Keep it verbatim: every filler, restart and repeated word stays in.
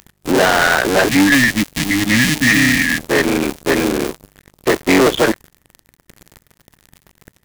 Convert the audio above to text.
la, la libre disponibilidad del, del testigo